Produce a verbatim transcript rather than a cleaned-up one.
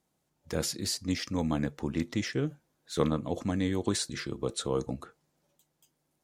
Das ist nicht nur meine politische, sondern auch meine juristische Überzeugung.